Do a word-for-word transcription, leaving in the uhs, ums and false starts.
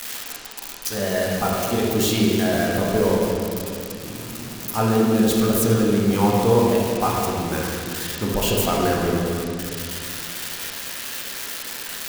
eh, partire così eh, proprio all'esplorazione dell'ignoto è parte di me, non posso farne a meno.